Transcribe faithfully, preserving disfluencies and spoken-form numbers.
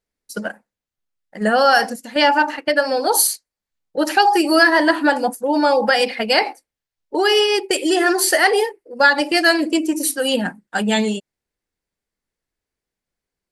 بص بقى، اللي هو تفتحيها فتحة كده من النص، وتحطي جواها اللحمة المفرومة وباقي الحاجات، وتقليها نص قلية، وبعد كده انك انتي تسلقيها يعني.